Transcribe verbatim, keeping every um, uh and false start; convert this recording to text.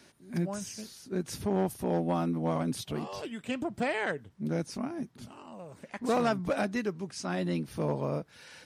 It's, Warren Street? It's four forty-one Warren Street. Oh, you came prepared. That's right. Oh, excellent. Well, I've, I did a book signing for uh,